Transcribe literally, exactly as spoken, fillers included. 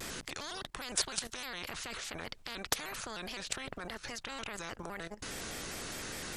The old prince was very affectionate and careful in his treatment of his daughter that morning.